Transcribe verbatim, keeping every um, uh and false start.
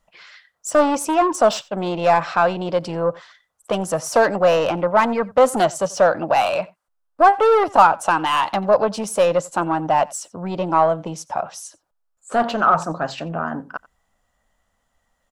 So you see on social media how you need to do things a certain way and to run your business a certain way. What are your thoughts on that? And what would you say to someone that's reading all of these posts? Such an awesome question, Dawn.